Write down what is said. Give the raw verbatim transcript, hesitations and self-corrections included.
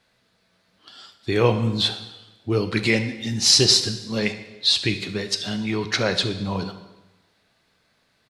The omens will begin insistently speak of it, and you'll try to ignore them.